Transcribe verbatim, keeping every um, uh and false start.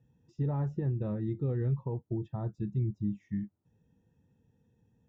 希拉县的一个人口普查指定地区。